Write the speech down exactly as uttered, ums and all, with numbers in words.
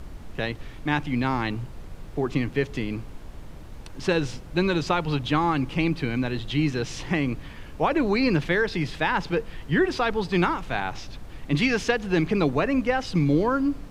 Okay, Matthew nine, fourteen and fifteen. It says, then the disciples of John came to him, that is Jesus, saying, why do we and the Pharisees fast, but your disciples do not fast? And Jesus said to them, can the wedding guests mourn